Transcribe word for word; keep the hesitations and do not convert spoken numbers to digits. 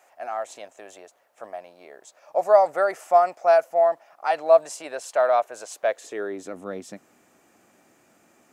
an R C enthusiast for many years. Overall, very fun platform. I'd love to see this start off as a spec series of racing.